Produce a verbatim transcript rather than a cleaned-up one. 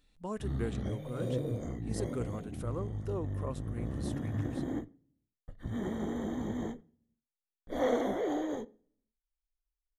Barton bears you no grudge. He's a good-hearted fellow, though cross-grained with strangers.